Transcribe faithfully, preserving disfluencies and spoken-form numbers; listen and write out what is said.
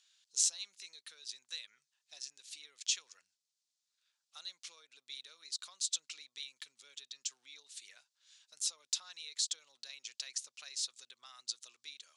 The same thing occurs in them as in the fear of children. Unemployed libido is constantly being converted into real fear, and so a tiny external danger takes the place of the demands of the libido.